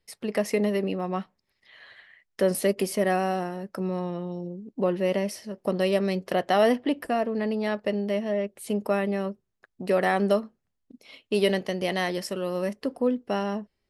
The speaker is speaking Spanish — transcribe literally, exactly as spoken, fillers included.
explicaciones de mi mamá. Entonces quisiera como volver a eso. Cuando ella me trataba de explicar, una niña pendeja de cinco años llorando y yo no entendía nada, yo solo, es tu culpa.